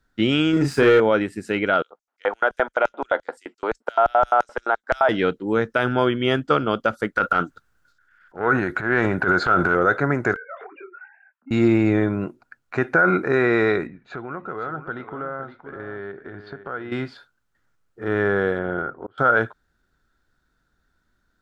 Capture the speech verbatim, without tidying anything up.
quince o a dieciséis grados. Es una temperatura que si tú estás en la calle o tú estás en movimiento no te afecta tanto. Oye, qué bien, interesante, de verdad que me interesa mucho. ¿Y mm, qué tal, eh, según lo que veo en las películas, eh, ese país, eh, o sea, es